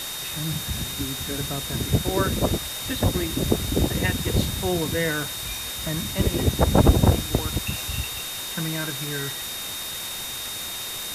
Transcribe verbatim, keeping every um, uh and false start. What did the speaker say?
We said about that before. Physically, the head gets full of air, and any warp coming out of here